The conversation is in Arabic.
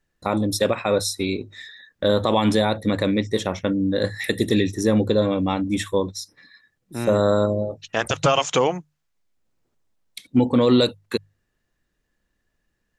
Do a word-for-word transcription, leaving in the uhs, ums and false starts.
اتعلم سباحة بس. آه، طبعا زي قعدت ما كملتش عشان حتة الالتزام وكده ما ما عنديش خالص. امم فممكن يعني انت بتعرف تعوم؟ اقول لك